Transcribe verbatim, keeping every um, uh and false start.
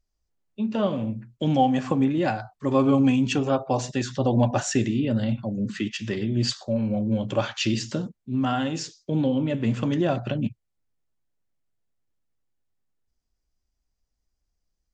Então, o nome é familiar. Provavelmente eu já posso ter escutado alguma parceria, né? Algum feat deles com algum outro artista, mas o nome é bem familiar para mim.